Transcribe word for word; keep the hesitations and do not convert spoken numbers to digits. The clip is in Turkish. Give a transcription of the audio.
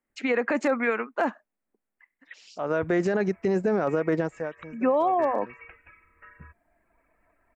Hiçbir yere kaçamıyorum da. Azerbaycan'a gittiniz değil mi? Azerbaycan seyahatinizde mi Yok. kaldırdınız?